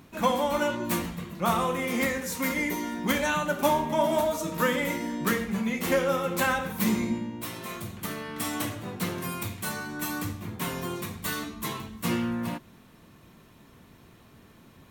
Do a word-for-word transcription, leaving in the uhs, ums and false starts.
Corner, cloudy and sweet, without the pom-poms of rain, bring the nickel type of feet.